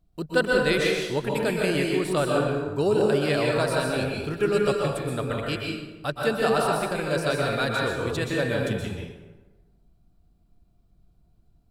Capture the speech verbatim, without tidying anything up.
ఉత్తరప్రదేశ్ ఒకటి కంటే ఎక్కువసార్లు గోల్ అయ్యే అవకాశాన్ని తృటిలో తప్పించుకున్నప్పటికీ, అత్యంత ఆసక్తికరంగా సాగిన మ్యాచ్లో విజేతగా నిలిచింది.